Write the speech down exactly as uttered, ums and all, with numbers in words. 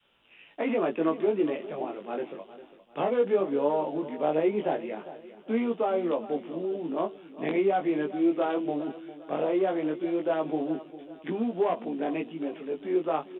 အဲ့ဒီမှာကျွန်တော်ပြောနေတဲ့အကြောင်းကတော့ဘာလဲဆိုတော့ဘာပဲပြောပြောအခုဒီဘာသာရေးကိစ္စတွေကသွေးယူသားယူတော့မဟုတ်ဘူးနော်နိုင်ငံရေးအပြင်လည်းသွေးယူသားမဟုတ်ဘူးဘာသာရေးအပြင်လည်းသွေးယူသားမဟုတ်ဘူးလူမှုဘဝပုံစံနဲ့ကြည့်မယ်ဆိုလည်းသွေးယူသား